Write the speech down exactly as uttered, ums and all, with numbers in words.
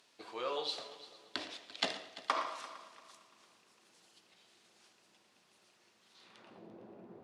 Quills.